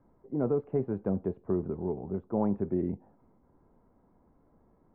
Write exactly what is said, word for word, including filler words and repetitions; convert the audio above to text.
you know, those cases don't disprove the rule. There's going to be